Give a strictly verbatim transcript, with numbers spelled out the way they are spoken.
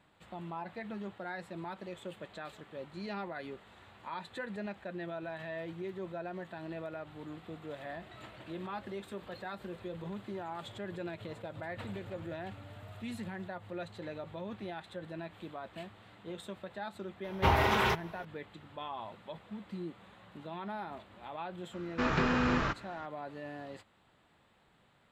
इसका मार्केट में जो प्राइस है मात्र एक सौ पचास रुपये। जी हाँ भाइयों, आश्चर्यजनक करने वाला है ये जो गला में टांगने वाला ब्लूटूथ जो है ये मात्र एक सौ पचास रुपये। बहुत ही आश्चर्यजनक है। इसका बैटरी बैकअप जो है तीस घंटा प्लस चलेगा। बहुत ही आश्चर्यजनक की बात है। एक सौ पचास रुपये में तीस घंटा बैटरी, वाह, बहुत ही गाना आवाज़ जो सुनिएगा अच्छा आवाज़ है।